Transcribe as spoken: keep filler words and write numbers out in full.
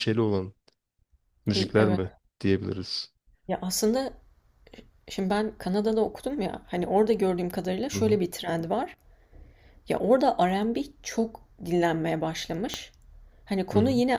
Neşeli olan İyi, müzikler evet. mi diyebiliriz? Ya aslında şimdi ben Kanada'da okudum ya, hani orada gördüğüm kadarıyla Hı hı. şöyle bir trend var. Ya orada R and B çok dinlenmeye başlamış. Hani Hı konu hı. yine